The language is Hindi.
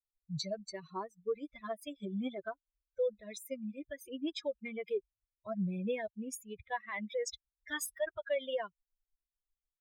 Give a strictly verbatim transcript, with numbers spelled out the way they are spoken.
जब जहाज बुरी तरह से हिलने लगा तो डर से मेरे पसीने छूटने लगे और मैंने अपनी सीट का हैंडरेस्ट कसकर पकड़ लिया।